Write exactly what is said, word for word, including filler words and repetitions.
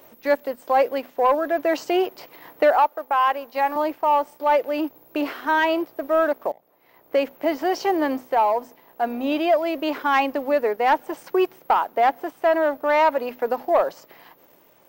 drifted slightly forward of their seat. Their upper body generally falls slightly behind the vertical. They position themselves immediately behind the wither. That's a sweet spot. That's the center of gravity for the horse.